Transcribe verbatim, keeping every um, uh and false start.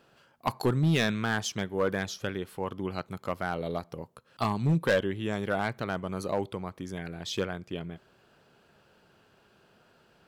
akkor milyen más megoldás felé fordulhatnak a vállalatok? A munkaerőhiányra általában az automatizálás jelenti a meg.